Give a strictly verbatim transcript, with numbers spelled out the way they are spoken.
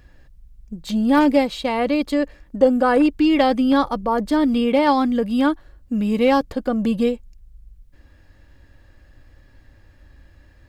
जि'यां गै शैह्‌रे च दंगाई भीड़ा दियां अबाजां नेड़ै औन लगियां, मेरे हत्थ कंबी गे।